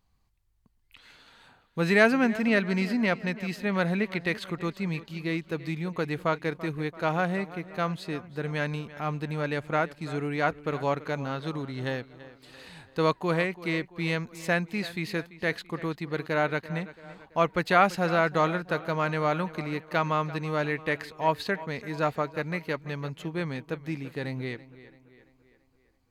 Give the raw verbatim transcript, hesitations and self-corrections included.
وزیراعظم Anthony Albanese نے اپنے تیسرے مرحلے کے ٹیکس کٹوتی میں کی گئی تبدیلیوں کا دفاع کرتے ہوئے کہا ہے کہ کم سے درمیانی آمدنی والے افراد کی ضروریات پر غور کرنا ضروری ہے۔ توقع ہے کہ پی ایم سینتیس فیصد ٹیکس کٹوتی برقرار رکھنے اور پچاس ہزار ڈالر تک کمانے والوں کے لیے کم آمدنی والے ٹیکس آف سیٹ میں اضافہ کرنے کے اپنے منصوبے میں تبدیلی کریں گے۔